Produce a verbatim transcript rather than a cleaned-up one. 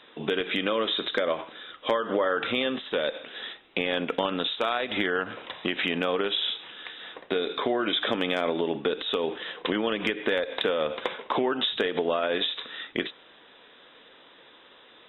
But if you notice, it's got a hardwired handset, and on the side here, if you notice, the cord is coming out a little bit, so we want to get that uh, cord stabilized. It's